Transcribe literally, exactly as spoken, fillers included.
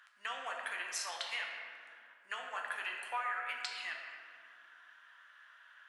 No one could insult him. No one could inquire into him.